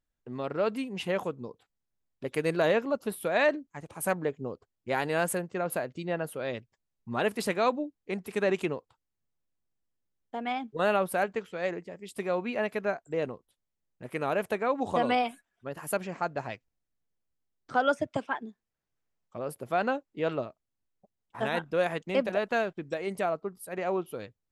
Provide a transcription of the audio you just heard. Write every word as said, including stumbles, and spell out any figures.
المره دي مش هياخد نقطه، لكن اللي هيغلط في السؤال هتتحسب لك نقطه. يعني مثلا انت لو سالتيني انا سؤال وما عرفتش اجاوبه، انت كده ليكي نقطه. تمام. وانا لو سالتك سؤال وانت ما عرفتيش تجاوبيه، انا كده ليا نقطه. لكن لو عرفت اجاوبه خلاص تمام. ما يتحسبش لحد حاجه. خلاص اتفقنا. خلاص اتفقنا. يلا اتفقنا. هنعد واحد اتنين ابدأ. تلاته، وتبداي انت على طول تسالي اول سؤال.